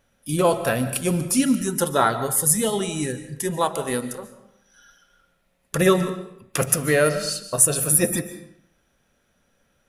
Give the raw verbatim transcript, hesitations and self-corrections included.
ia ao tanque, eu metia-me dentro d'água, fazia ali, metia-me lá para dentro, para ele, para tu veres, ou seja, fazia tipo...